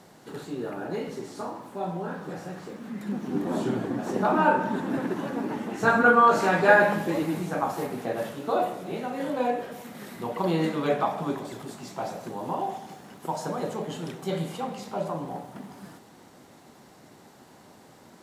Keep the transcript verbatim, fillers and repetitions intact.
Aussi dans l'année, c'est cent fois moins que la cinquième. C'est pas mal. Simplement, c'est un gars qui fait des bêtises à Marseille avec Kalachnikov, il est dans les nouvelles. Donc, comme il y a des nouvelles partout et qu'on sait tout ce qui se passe à tout moment, forcément, il y a toujours quelque chose de terrifiant qui se passe dans le monde.